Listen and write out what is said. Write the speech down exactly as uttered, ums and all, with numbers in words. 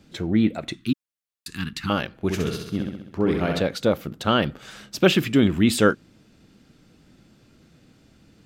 to read up to eight at a time, which was, you know, pretty high-tech stuff for the time, especially if you're doing research.